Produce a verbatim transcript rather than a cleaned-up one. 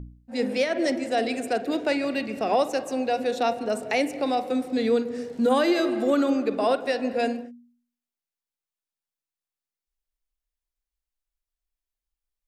Wir werden in dieser Legislaturperiode die Voraussetzungen dafür schaffen, dass eins Komma fünf Millionen neue Wohnungen gebaut werden können.